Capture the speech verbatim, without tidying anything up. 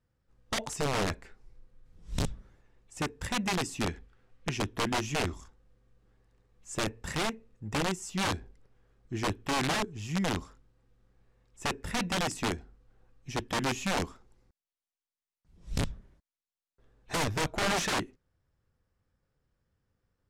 أقسم لك. C'est très délicieux, je te le jure. C'est très délicieux, je te le jure. C'est très délicieux, je te le jure. هذا كل شيء.